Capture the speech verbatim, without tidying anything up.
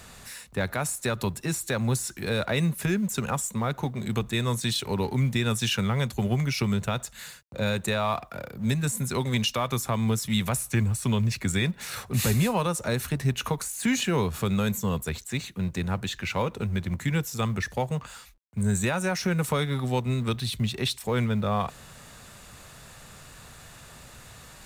Der Gast, der dort ist, der muss äh, einen Film zum ersten Mal gucken, über den er sich oder um den er sich schon lange drum rumgeschummelt hat, äh, der äh, mindestens irgendwie einen Status haben muss wie, was, den hast du noch nicht gesehen? Und bei mir war das Alfred Hitchcocks Psycho von neunzehnhundertsechzig und den habe ich geschaut und mit dem Kühne zusammen besprochen. Eine sehr, sehr schöne Folge geworden, würde ich mich echt freuen, wenn da